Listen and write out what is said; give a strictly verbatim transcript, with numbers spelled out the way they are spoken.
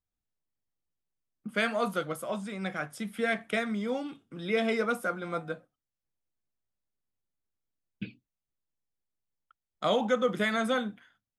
فاهم قصدك، بس قصدي انك هتسيب فيها كام يوم ليها هي بس قبل المادة. اهو الجدول بتاعي نزل.